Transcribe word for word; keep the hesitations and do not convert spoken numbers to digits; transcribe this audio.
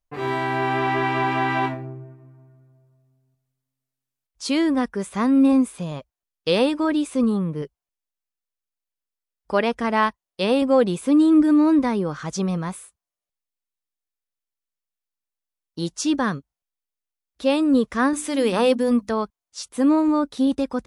中学さんねんせい、英語リスニング。これから英語リスニング問題を始めます。いちばん、県に関する英文と質問を聞いて答